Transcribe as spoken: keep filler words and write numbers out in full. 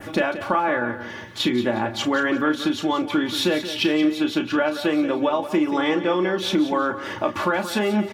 at prior to that, where in verses one through six, James is addressing the wealthy landowners who were oppressing